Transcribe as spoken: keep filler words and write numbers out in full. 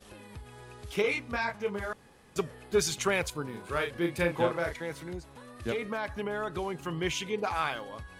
Cade McNamara, this is transfer news, right? Big Ten quarterback yep. transfer news. Yep. Cade McNamara going from Michigan to Iowa.